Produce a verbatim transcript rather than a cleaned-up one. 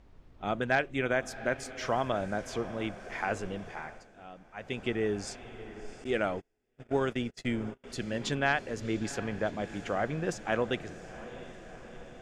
Um, and that, you know, that's that's trauma, and that certainly has an impact. Um, I think it is, you know, worthy to to mention that as maybe something that might be driving this. I don't think it's